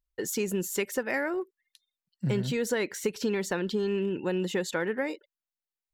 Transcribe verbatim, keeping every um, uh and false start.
season six of Arrow, mm-hmm. and she was like sixteen or seventeen when the show started, right?